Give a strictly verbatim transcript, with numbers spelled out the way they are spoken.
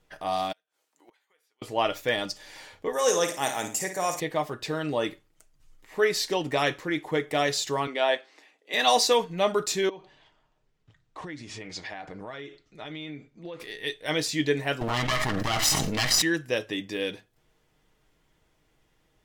uh, with a lot of fans. But really, like, on, on kickoff, kickoff return, like, pretty skilled guy, pretty quick guy, strong guy. And also, number two, crazy things have happened, right? I mean, look, it, M S U didn't have the linebacker reps next year that they did